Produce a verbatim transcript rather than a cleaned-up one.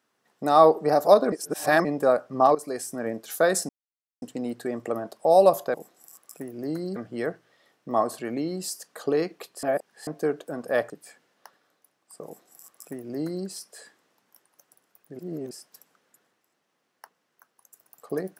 Now we have other the same in the mouse listener interface, and we need to implement all of them. Release them here. Mouse released, clicked, entered, and exit. So released, released, click,